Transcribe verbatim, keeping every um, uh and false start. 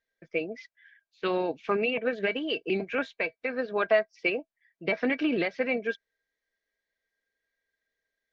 things. So for me, it was very introspective is what I'd say. Definitely lesser introspective